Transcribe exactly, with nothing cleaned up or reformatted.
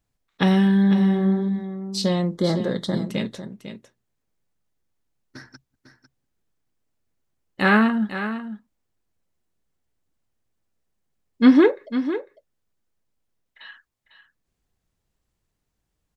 Ah, ya entiendo, ya entiendo. Ah, ujú.